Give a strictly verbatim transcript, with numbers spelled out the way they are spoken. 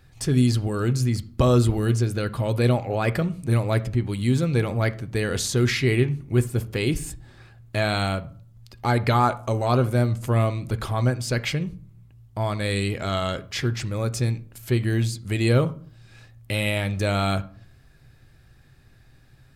to these words, these buzzwords as they're called. They don't like them. They don't like that people use them. They don't like that they're associated with the faith. Uh, I got a lot of them from the comment section on a uh, Church Militant Figures video. And uh,